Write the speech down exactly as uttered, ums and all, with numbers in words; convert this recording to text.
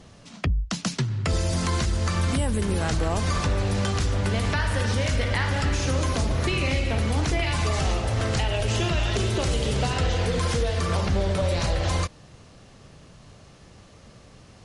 Bienvenue à bord. Les passagers de Air Show sont priés de monter à bord. Air Show et tout son équipage vous souhaitent un bon voyage.